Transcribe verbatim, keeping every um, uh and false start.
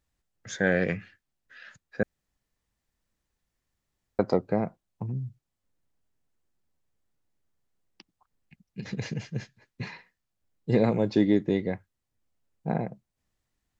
Se, se toca. Mm. Y la más chiquitica. Ah,